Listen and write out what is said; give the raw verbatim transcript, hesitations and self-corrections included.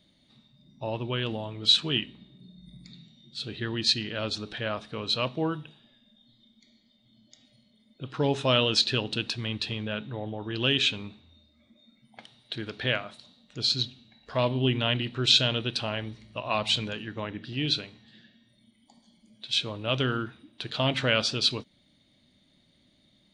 all the way along the sweep. So here we see as the path goes upward, the profile is tilted to maintain that normal relation to the path. This is probably ninety percent of the time the option that you're going to be using. To show another, to contrast this with